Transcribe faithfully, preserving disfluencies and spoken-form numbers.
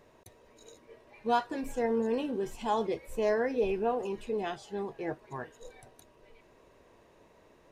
Welcome ceremony was held at Sarajevo International Airport.